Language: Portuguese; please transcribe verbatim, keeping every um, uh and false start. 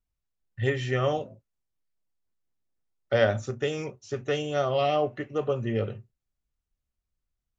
região. É, você tem, você tem lá o Pico da Bandeira.